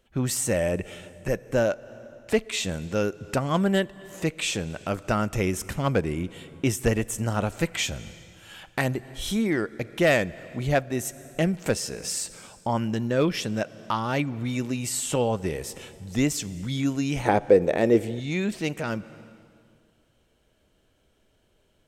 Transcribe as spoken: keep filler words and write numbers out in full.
who said that the fiction, the dominant fiction of Dante's comedy is that it's not a fiction. And here, again, we have this emphasis on the notion that I really saw this. This really happened. And if you think I'm